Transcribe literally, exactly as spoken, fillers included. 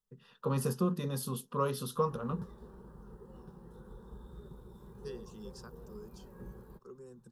Como dices tú, tiene sus pros y sus contras, ¿no? Sí, sí, exacto, de hecho. Pero mira, entre